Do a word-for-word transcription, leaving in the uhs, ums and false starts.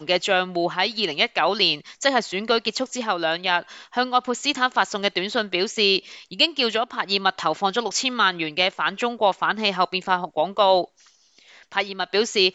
嘅帳戶喺二零一九年，即係選舉結束之後兩日，向愛潑斯坦發送嘅短信表示，已經叫咗帕爾默投放咗六千萬元嘅反中國、反氣候變化學廣告。帕爾默表示，